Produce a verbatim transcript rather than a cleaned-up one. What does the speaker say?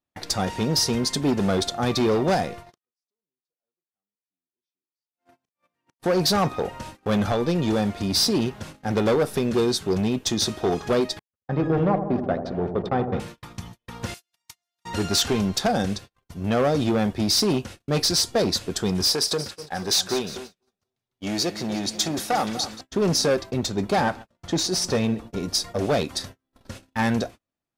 Typing seems to be the most ideal way. For example, when holding U M P C and the lower fingers will need to support weight and it will not be flexible for typing. With the screen turned, Noah U M P C makes a space between the system and the screen. User can use two thumbs to insert into the gap to sustain its weight, and